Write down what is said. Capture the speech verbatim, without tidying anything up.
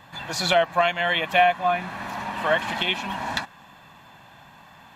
This is our primary attack line for extrication.